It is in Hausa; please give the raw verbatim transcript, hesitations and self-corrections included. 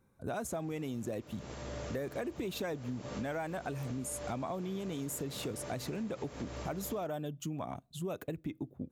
za a samu yanayin zafi. Daga karfe sha biyu na ranar Alhamis a ma'aunin yanayin Celsius ashirin da uku har zuwa ranar Juma'a zuwa karfe uku